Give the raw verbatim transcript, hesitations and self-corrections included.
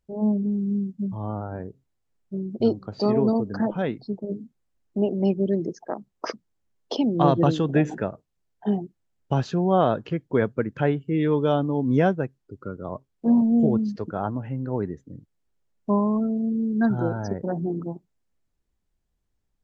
うんうんうんはい。うん。え、なんか素どの人でも、はい。感じで、め、巡るんですか？く、県あ、巡場所るみたいな。ですか？はい。場所は結構やっぱり太平洋側の宮崎とかが、うんうん高知とかあの辺が多いですね。うん。ああ、なんでそはい。こら辺が。